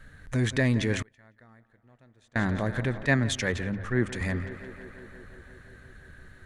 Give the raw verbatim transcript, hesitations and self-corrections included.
Those dangers which our guide could not understand, I could have demonstrated and proved to him.